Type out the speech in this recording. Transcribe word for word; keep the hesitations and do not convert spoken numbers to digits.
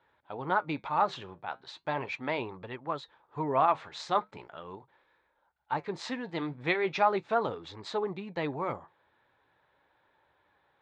I will not be positive about the Spanish Main, but it was hurrah for something, oh. I considered them very jolly fellows, and so indeed they were.